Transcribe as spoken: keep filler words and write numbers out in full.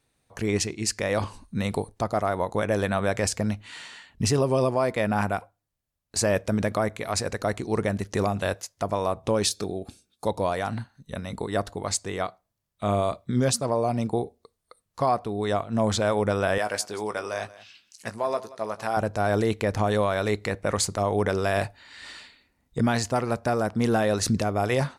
kriisi iskee jo niin kuin takaraivoa, kun edellinen on vielä kesken, niin, niin silloin voi olla vaikea nähdä se, että miten kaikki asiat ja kaikki urgentit tilanteet tavallaan toistuu koko ajan ja niin kuin jatkuvasti ja ö, myös tavallaan niin kuin kaatuu ja nousee uudelleen ja järjestyy uudelleen. Että vallatut talot häädetään ja liikkeet hajoaa ja liikkeet perustetaan uudelleen. Ja mä en siis tarkoita tällä, että millään ei olisi mitään väliä,